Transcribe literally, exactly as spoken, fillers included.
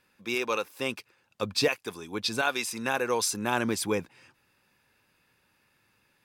be able to think objectively, which is obviously not at all synonymous with